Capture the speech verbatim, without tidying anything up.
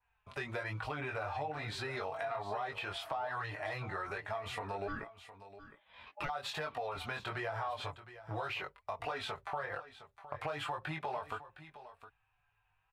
Something that included a holy zeal and a righteous, fiery anger that comes from the Lord. God's temple is meant to be a house of worship, a place of prayer, a place where people are for